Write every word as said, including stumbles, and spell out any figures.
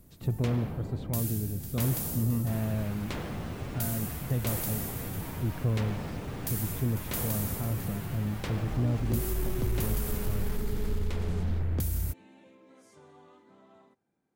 to Bournemouth versus Swansea with his son, mm-hmm. um, and they got out because there was too much scoring past them, and there was nobody that was